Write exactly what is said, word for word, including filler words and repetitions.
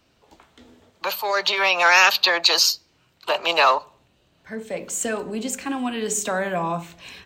before, during, or after, just let me know. Perfect. So we just kind of wanted to start it off